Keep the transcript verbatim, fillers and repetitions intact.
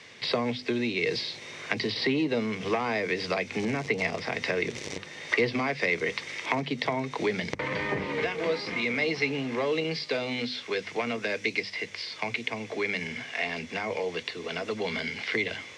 songs through the years, and to see them live is like nothing else, I tell you. Here's my favorite, Honky Tonk Women. That was the amazing Rolling Stones with one of their biggest hits, Honky Tonk Women. And now over to another woman, Frida.